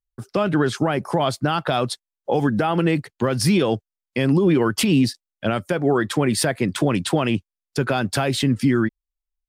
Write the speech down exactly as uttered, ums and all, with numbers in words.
thunderous right cross knockouts over Dominic Breazeale and Louis Ortiz. And on February twenty-second, twenty twenty, took on Tyson Fury.